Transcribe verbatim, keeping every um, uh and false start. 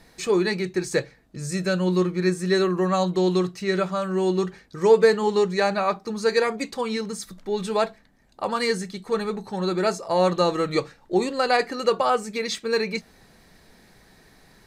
şu oyuna getirse Zidane olur, Brezilyalı Ronaldo olur, Thierry Henry olur, Robben olur. Yani aklımıza gelen bir ton yıldız futbolcu var. Ama ne yazık ki Konami bu konuda biraz ağır davranıyor. Oyunla alakalı da bazı gelişmelere geç